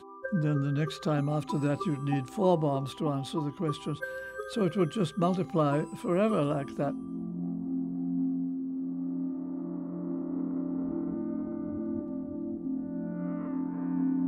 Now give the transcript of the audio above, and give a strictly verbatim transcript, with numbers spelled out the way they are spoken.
Then the next time after that, you'd need four bombs to answer the questions. So it would just multiply forever like that.